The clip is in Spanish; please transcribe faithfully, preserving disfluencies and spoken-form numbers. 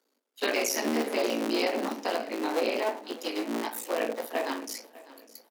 Florecen desde el invierno hasta la primavera y tienen una fuerte fragancia.